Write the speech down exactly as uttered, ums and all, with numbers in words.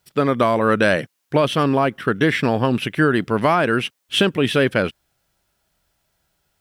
than a dollar a day. Plus, unlike traditional home security providers, SimpliSafe has